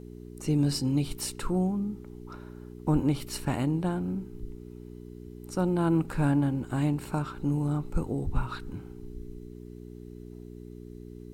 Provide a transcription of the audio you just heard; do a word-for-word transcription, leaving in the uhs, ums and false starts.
Sie müssen nichts tun und nichts verändern, sondern können einfach nur beobachten.